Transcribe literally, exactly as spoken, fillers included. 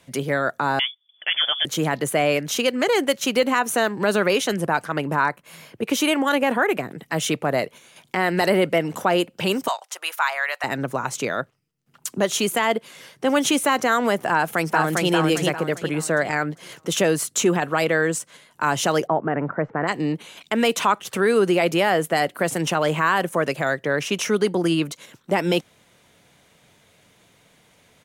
to hear uh, what she had to say. And she admitted that she did have some reservations about coming back because she didn't want to get hurt again, as she put it, and that it had been quite painful to be fired at the end of last year. But she said that when she sat down with uh, Frank uh, Valentini, Frank the executive Valentino, producer, yeah. and the show's two head writers, uh, Shelley Altman and Chris Van Etten, and they talked through the ideas that Chris and Shelley had for the character, she truly believed that making